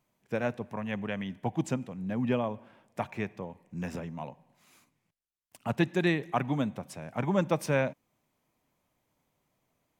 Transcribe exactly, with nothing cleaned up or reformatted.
které to pro ně bude mít. Pokud jsem to neudělal, tak je to nezajímalo. A teď tedy argumentace. Argumentace